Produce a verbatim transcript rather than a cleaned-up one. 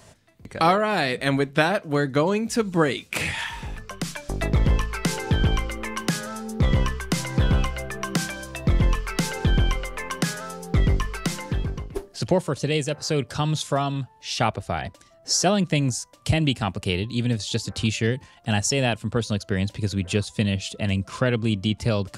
Okay. All right, and with that, we're going to break. Support for today's episode comes from Shopify. Selling things can be complicated, even if it's just a t-shirt. And I say that from personal experience because we just finished an incredibly detailed